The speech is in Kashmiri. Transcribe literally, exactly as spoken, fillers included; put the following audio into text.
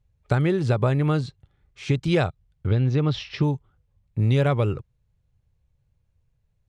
تامل زبانہِ منٛز شیتیا ونیزمس چھُ نیراول